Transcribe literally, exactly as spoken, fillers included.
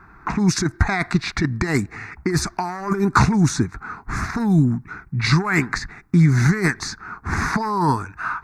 Inclusive package today. It's all inclusive. Food, drinks, events, fun,